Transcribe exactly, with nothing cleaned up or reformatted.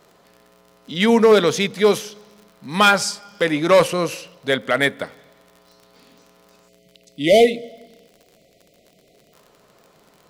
y uno de los sitios más peligrosos del planeta. Y hoy,